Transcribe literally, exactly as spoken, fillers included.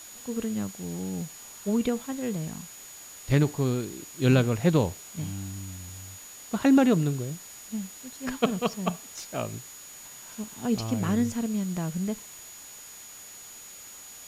자꾸 그러냐고 오히려 화를 내요. 대놓고 연락을 해도 네. 음, 할 말이 없는 거예요. 네, 솔직히 할 말 없어요. 참. 아, 이렇게 아유. 많은 사람이 한다. 근데